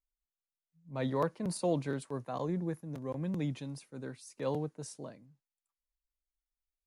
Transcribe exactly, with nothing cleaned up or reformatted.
Majorcan soldiers were valued within the Roman legions for their skill with the sling.